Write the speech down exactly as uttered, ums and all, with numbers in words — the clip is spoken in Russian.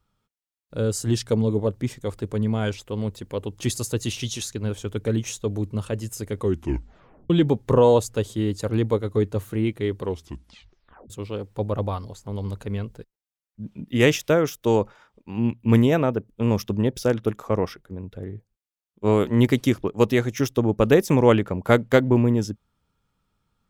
э, слишком много подписчиков, ты понимаешь, что, ну, типа, тут чисто статистически на все это количество будет находиться какой-то, ну, либо просто хейтер, либо какой-то фрик, и просто уже по барабану, в основном на комменты. Я считаю, что мне надо, ну, чтобы мне писали только хорошие комментарии. Никаких. Вот я хочу, чтобы под этим роликом, как, как бы мы ни записали,